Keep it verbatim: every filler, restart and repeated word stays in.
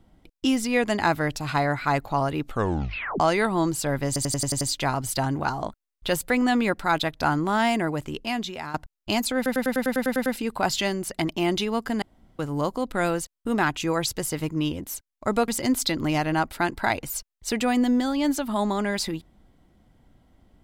Easier than ever to hire high-quality pros. All your home service jobs done well. Just bring them your project online or with the Angie app, answer a few questions, and Angie will connect with local pros who match your specific needs or book us instantly at an upfront price. So join the millions of homeowners who